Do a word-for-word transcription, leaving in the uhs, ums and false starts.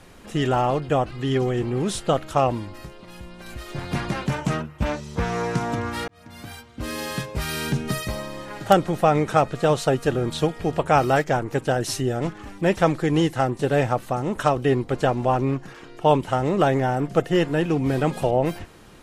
ที ลาว ดอท วี โอ เอ นิวส์ ดอท คอมท่านผู้ฟังข้าพเจ้าไสเจริญสุขผู้ประกาศรายการกระจายเสียงในค่ำคืนนี้ท่านจะได้รับฟังข่าวเด่นประจำวันพร้อมทั้งรายงานประเทศในลุ่มแม่น้ำของ